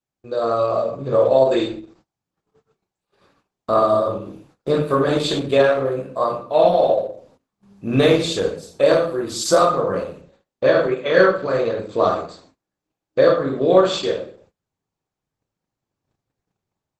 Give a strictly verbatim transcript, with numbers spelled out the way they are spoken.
uh, you know, all the um, information gathering on all nations, every submarine, every airplane in flight, every warship.